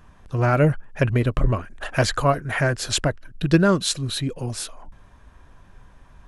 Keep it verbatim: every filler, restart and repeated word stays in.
The latter had made up her mind, as Carton had suspected, to denounce Lucy also.